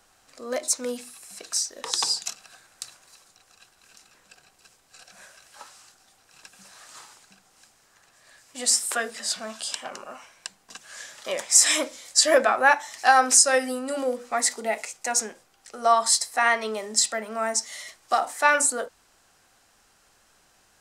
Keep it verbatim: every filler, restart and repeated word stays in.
Let me fix this. Just focus my camera. Anyway, so, sorry about that. Um, so the normal bicycle deck doesn't last fanning and spreading wise, but fans look